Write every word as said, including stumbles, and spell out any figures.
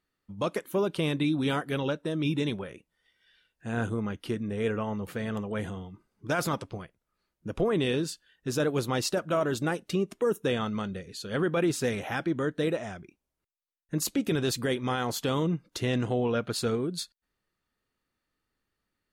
bucket full of candy we aren't going to let them eat anyway. Ah, who am I kidding? They ate it all in the fan on the way home. But that's not the point. The point is, is that it was my stepdaughter's nineteenth birthday on Monday, so everybody say happy birthday to Abby. And speaking of this great milestone, ten whole episodes,